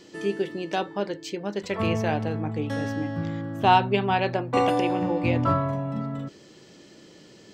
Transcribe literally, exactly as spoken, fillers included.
थी कुछ नहीं था, बहुत अच्छी बहुत अच्छा टेस्ट आ रहा था मकई का। इसमें साग भी हमारा दम पे तकरीबन हो गया था।